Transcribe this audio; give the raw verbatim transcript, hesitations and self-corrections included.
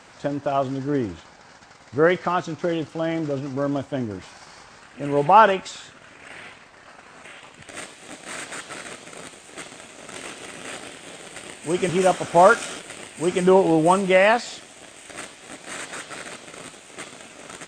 ten thousand degrees. Very concentrated flame, doesn't burn my fingers. In robotics, we can heat up a part. We can do it with one gas.